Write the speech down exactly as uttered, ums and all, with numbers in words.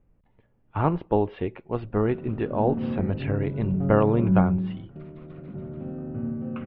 Hans Bolzig was buried in the Old Cemetery in Berlin-Wannsee.